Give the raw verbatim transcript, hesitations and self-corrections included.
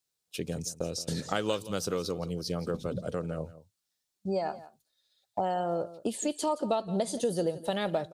against us. And I loved Mesut Ozil when he was younger, but I don't know. Yeah. Uh, if we talk about Mesut Ozil in Fenerbahçe,